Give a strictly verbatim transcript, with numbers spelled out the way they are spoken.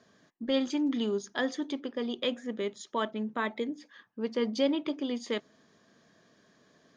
Belgian blues also typically exhibit spotting patterns which are genetically separate.